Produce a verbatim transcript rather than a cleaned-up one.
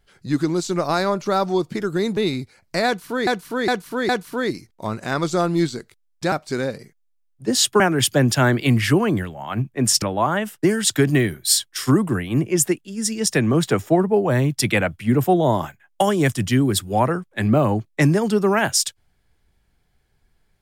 You can listen to Eye on Travel with Peter Greenby ad-free, ad-free, ad-free, ad-free on Amazon Music. Tap today. This spring, rather spend time enjoying your lawn instead of live? There's good news. TruGreen is the easiest and most affordable way to get a beautiful lawn. All you have to do is water and mow, and they'll do the rest.